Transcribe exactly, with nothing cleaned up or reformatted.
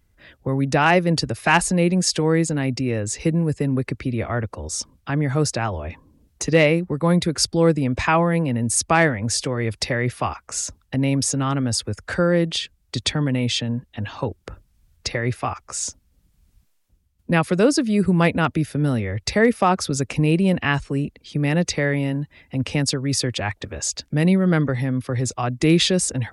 where we dive into the fascinating stories and ideas hidden within Wikipedia articles. I'm your host, Alloy. Today, we're going to explore the empowering and inspiring story of Terry Fox, a name synonymous with courage, determination, and hope. Terry Fox. Now, for those of you who might not be familiar, Terry Fox was a Canadian athlete, humanitarian, and cancer research activist. Many remember him for his audacious and